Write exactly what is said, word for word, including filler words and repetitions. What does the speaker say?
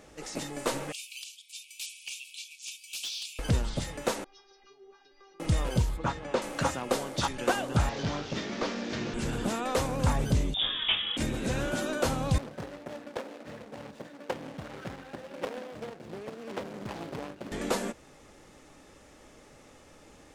Sexy moves you make. No, cause I want you to know. I need